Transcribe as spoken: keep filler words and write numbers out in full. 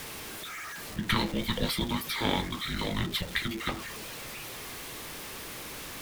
Mi gafodd y gwasanaeth tân rheoli tocyn pump.